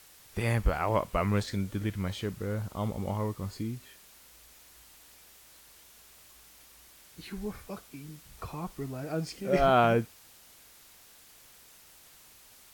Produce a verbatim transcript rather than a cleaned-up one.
Damn, but, I, but I'm risking deleting my shit, bro. I'm, I'm on hard work on Siege. You were fucking copper, like I'm just kidding. Uh,